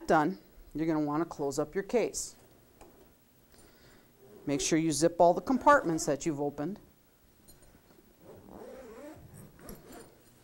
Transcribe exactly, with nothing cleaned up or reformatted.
Done, you're going to want to close up your case. Make sure you zip all the compartments that you've opened.